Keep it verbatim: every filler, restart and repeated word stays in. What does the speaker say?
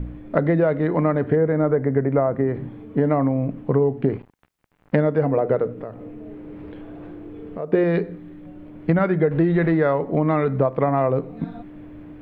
ਅੱਗੇ ਜਾ ਕੇ ਉਹਨਾਂ ਨੇ ਫਿਰ ਇਹਨਾਂ ਦੇ ਅੱਗੇ ਗੱਡੀ ਲਾ ਕੇ ਇਹਨਾਂ ਨੂੰ ਰੋਕ ਕੇ ਇਹਨਾਂ 'ਤੇ ਹਮਲਾ ਕਰ ਦਿੱਤਾ ਅਤੇ ਇਹਨਾਂ ਦੀ ਗੱਡੀ ਜਿਹੜੀ ਆ ਉਹਨਾਂ ਦਾਤਰਾਂ ਨਾਲ